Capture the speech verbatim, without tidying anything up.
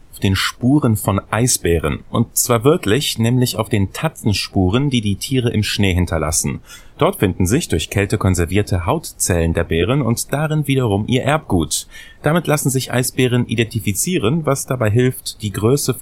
auf den Spuren von Eisbären. Und zwar wörtlich, nämlich auf den Tatzenspuren, die die Tiere im Schnee hinterlassen. Dort finden sich durch Kälte konservierte Hautzellen der Bären und darin wiederum ihr Erbgut. Damit lassen sich Eisbären identifizieren, was dabei hilft, die Größe